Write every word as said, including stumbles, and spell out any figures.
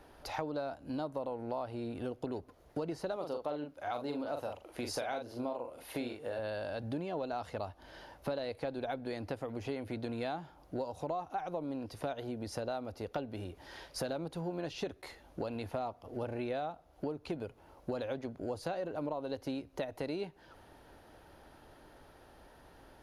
حول نظر الله للقلوب. ولسلامة القلب عظيم الأثر في سعادة المرء في الدنيا والآخرة، فلا يكاد العبد ينتفع بشيء في دنياه وأخراه أعظم من انتفاعه بسلامة قلبه، سلامته من الشرك والنفاق والرياء والكبر والعجب وسائر الأمراض التي تعتريه